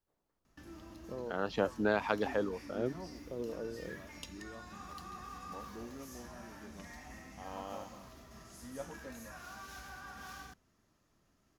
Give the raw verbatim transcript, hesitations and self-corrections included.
اه. انا شايف انها حاجه حلوه، فاهم؟ ايوه ايوه ايوه. 아, 이 야구 때문에.